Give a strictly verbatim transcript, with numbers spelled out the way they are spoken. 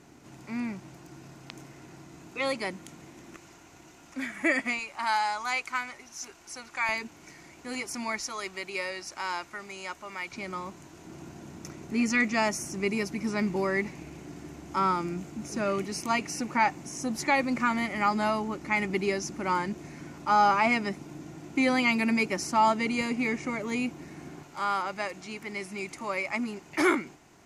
Mmm. Really good. Alright, uh, like, comment, subscribe. You'll get some more silly videos uh, for me up on my channel. These are just videos because I'm bored. Um, so just like, subscribe, subscribe and comment, and I'll know what kind of videos to put on. Uh, I have a feeling I'm going to make a Saw video here shortly uh, about Jeep and his new toy. I mean...